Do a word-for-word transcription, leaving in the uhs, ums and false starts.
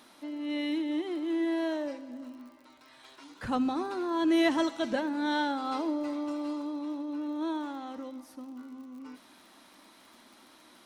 Kamani halqadar olsun.